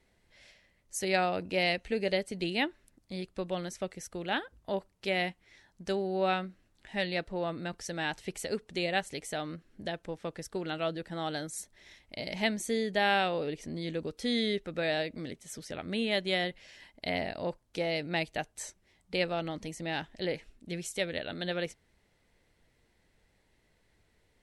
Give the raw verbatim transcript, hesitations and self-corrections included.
Så jag eh, pluggade till det. Jag gick på Bollnäs folkhögskola och eh, då höll jag på med också med att fixa upp deras liksom där på folkhögskolan, radiokanalens eh, hemsida och liksom ny logotyp och började med lite sociala medier eh, och eh, märkte att det var någonting som jag, eller det visste jag väl redan, men det var liksom